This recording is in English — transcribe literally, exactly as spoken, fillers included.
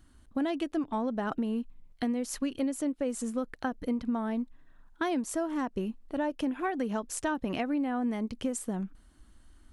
When I get them all about me, and their sweet innocent faces look up into mine, I am so happy that I can hardly help stopping every now and then to kiss them.